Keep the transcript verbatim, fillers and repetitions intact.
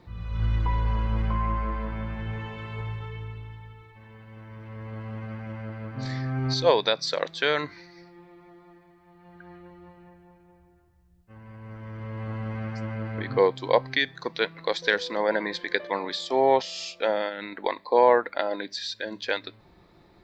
So that's our turn. We go to upkeep because there's no enemies. We get one resource and one card, and it's enchanted